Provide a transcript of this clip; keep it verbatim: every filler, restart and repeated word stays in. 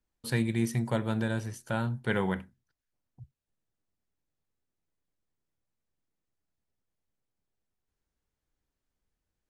sé gris en cuál banderas está, pero bueno.